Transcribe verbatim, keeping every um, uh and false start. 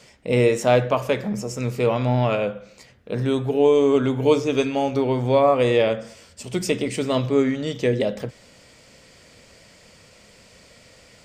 Et ça va être parfait, comme ça, ça nous fait vraiment euh, le gros, le gros événement de revoir. Et euh, surtout que c'est quelque chose d'un peu unique. Il y a très